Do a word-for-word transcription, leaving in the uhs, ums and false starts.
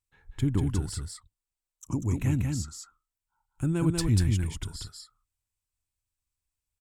two daughters, two daughters at weekends, and there, and were, there teenage were teenage daughters. daughters.